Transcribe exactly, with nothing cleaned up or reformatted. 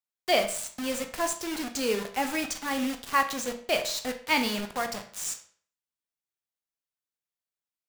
This he is accustomed to do every time he catches a fish of any importance.